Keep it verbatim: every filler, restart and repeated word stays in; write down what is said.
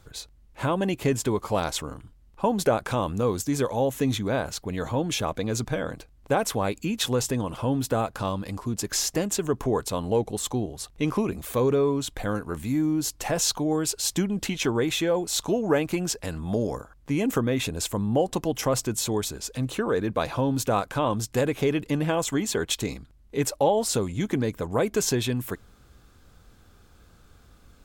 How many kids to a classroom? Homes dot com knows these are all things you ask when you're home shopping as a parent. That's why each listing on Homes dot com includes extensive reports on local schools, including photos, parent reviews, test scores, student-teacher ratio, school rankings, and more. The information is from multiple trusted sources and curated by Homes dot com's dedicated in-house research team. It's all so you can make the right decision for